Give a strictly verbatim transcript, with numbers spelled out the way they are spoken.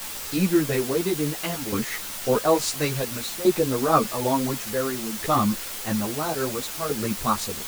Either they waited in ambush, or else they had mistaken the route along which Barry would come, and the latter was hardly possible.